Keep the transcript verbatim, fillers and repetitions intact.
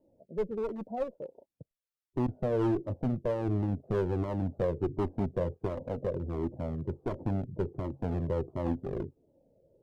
This is what you pay for. Also, I think Bayern needs to remind themselves that this is their slot at Getting Harry Kane. The second the transfer window closes,